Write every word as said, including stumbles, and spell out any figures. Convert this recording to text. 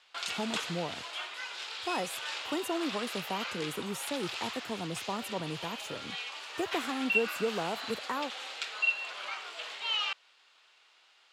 so much more. Plus, Quince only works with factories that use safe, ethical, and responsible manufacturing. Get the high-end goods you'll love without